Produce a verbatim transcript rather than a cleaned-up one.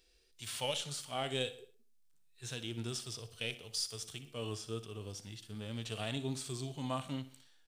die Forschungsfrage ist halt eben das, was auch prägt, ob es was Trinkbares wird oder was nicht. Wenn wir irgendwelche Reinigungsversuche machen,